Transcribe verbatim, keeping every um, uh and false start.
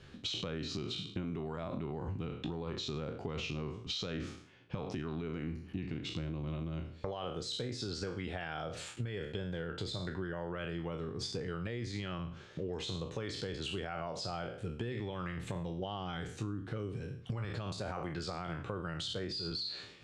space that's indoor, outdoor, that relates to that question of safe, healthier living. You can expand on that, I know. A lot of the spaces that we have may have been there to some degree already, whether it was the Airnasium or some of the play spaces we have outside. The big learning from the Y through COVID when it comes to how we design and program spaces